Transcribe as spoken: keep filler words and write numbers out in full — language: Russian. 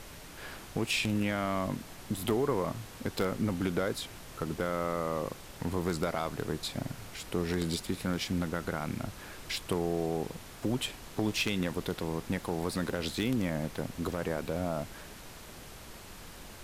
Очень здорово это наблюдать, когда вы выздоравливаете, что жизнь действительно очень многогранна, что путь получения вот этого вот некого вознаграждения, это говоря, да,